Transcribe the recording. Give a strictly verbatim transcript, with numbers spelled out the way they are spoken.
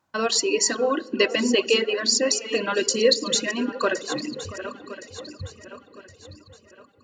l'ordinador sigui segur depèn de que diverses tecnologies funcionin correctament.